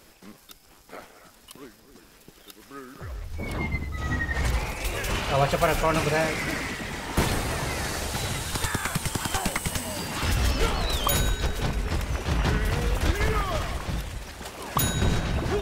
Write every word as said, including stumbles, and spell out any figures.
Watch out for the corner, Brad.